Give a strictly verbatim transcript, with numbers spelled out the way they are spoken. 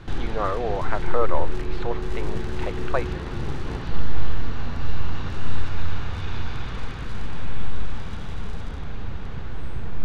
you know or have heard of these sort of things take place in.